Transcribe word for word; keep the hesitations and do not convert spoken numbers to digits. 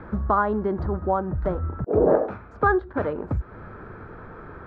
bind into one thing. Sponge puddings.